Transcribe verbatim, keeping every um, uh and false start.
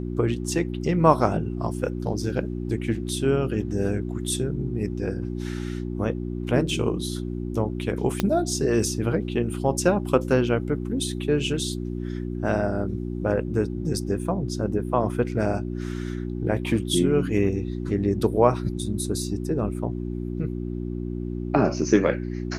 politique et morale, en fait, on dirait, de culture et de coutumes et de... ouais, plein de choses. Donc, euh, au final, c'est, c'est vrai qu'une frontière protège un peu plus que juste euh, ben, de, de se défendre. Ça défend, en fait, la, la culture et, et les droits d'une société, dans le fond. Hmm. Ah, ça c'est vrai.